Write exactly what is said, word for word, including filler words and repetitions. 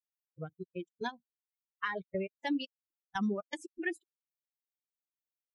Al revés también, la morra siempre estuvo